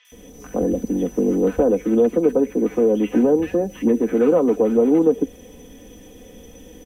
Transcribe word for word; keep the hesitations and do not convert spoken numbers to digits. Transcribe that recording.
para la asignación universal. La asignación me parece que fue alucinante y hay que celebrarlo. Cuando algunos